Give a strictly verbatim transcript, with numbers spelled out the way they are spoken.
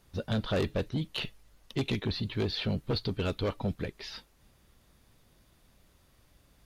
intra-hépatique et quelques situations post-opératoires complexes.